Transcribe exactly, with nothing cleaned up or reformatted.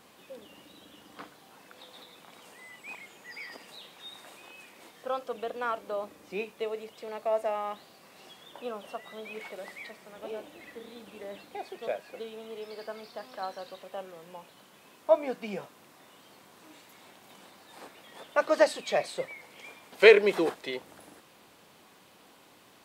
Pronto Bernardo? Sì? Devo dirti una cosa, io non so come dirtelo, è successa una cosa sì. terribile. Che è successo? Devi venire immediatamente a casa, tuo fratello è morto. Oh mio Dio! Ma cos'è successo? Fermi tutti!